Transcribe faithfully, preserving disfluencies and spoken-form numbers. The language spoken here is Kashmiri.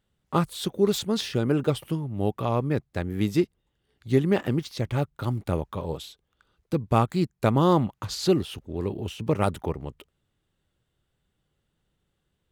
اتھ سکولس منٛز شٲمل گژھنک موقع آو مےٚ تمہ وز ییٚلہ مےٚ امِچ سیٹھاہ کم توقع ٲس تہٕ باقٕے تمام اصل سکولو اوسس بہٕ رد کوٚرمت۔